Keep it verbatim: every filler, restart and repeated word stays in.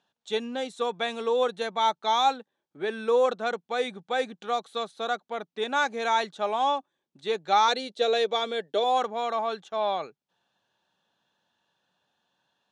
चेन्नईसँ बैंगलोर जयबाक काल वेल्लोर धरि पैघ पैघ ट्रकसँ सड़क पर तेना घेरायल छलहुँ जे गाड़ी चलयबामे डर भऽ रहल छल।